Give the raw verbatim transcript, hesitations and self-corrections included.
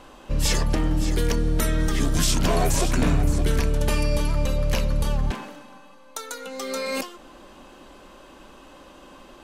You be some motherfucking.